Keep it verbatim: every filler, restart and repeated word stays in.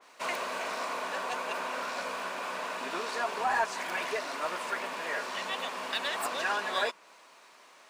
You lose them glasses, you ain't getting another friggin' pair. I'm not, I'm not I'm telling you right.